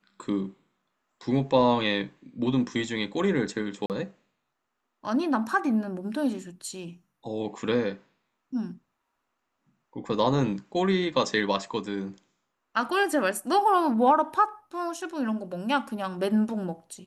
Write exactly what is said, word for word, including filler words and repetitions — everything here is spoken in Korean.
그 붕어빵의 모든 부위 중에 꼬리를 제일 좋아해? 아니, 난 팔 있는 몸통이 제일 좋지. 어, 그래. 응. 그 나는 꼬리가 제일 맛있거든. 아, 꼬리 제일 맛있어. 너 그러면 뭐하러 팥붕, 슈붕 이런 거 먹냐? 그냥 멘붕 먹지.